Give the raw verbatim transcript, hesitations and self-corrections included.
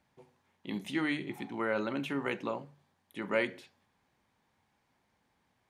In theory, if it were elementary rate law, the rate